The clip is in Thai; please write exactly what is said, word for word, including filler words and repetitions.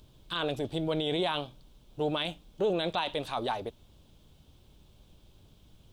อ่านหนังสือพิมพ์วันนี้หรือยังรู้ไหมเรื่องนั้นกลายเป็นข่าวใหญ่ไป